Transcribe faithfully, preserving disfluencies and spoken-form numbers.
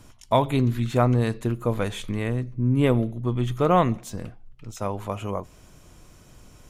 Ogień widziany tylko we śnie nie mógłby być gorący, zauważyła.